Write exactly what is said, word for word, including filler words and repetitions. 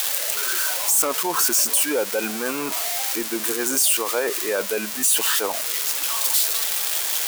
Saint-Ours se situe à d'Almen et de Grésy-sur-Ray et à d'Alby-sur-Chéran.